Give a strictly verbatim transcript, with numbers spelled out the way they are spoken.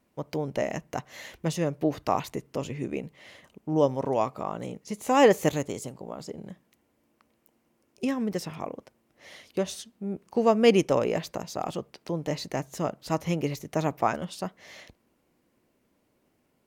mutta tuntee, että mä syön puhtaasti tosi hyvin luomuruokaa, niin sit sä laitat sen retisen kuvan sinne. Ihan mitä sä haluat. Jos kuva meditoijasta saa sut tuntea sitä, että sä oot henkisesti tasapainossa,